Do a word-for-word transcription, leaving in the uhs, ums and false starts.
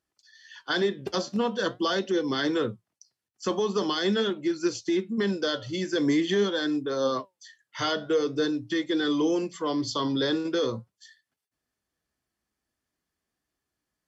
And it does not apply to a minor. Suppose the minor gives a statement that he is a major and uh, had uh, then taken a loan from some lender.